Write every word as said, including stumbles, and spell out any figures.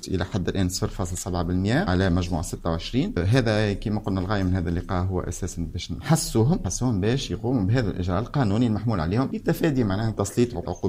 إلى حد الآن صفر فاصلة سبعة بالمئة على مجموعة ستة وعشرين. هذا كما قلنا الغاية من هذا اللقاء هو أساسا باش نحسوهم حسوهم باش يقوموا بهذا الإجراء القانوني المحمول عليهم لتفادي معناها تسليط عقوبات